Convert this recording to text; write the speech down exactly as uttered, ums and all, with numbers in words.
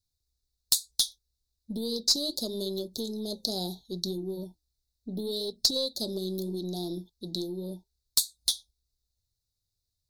Dwe tye ka menyo piny matar idye wor. Dwe tye ka menyo wi nam idye wor.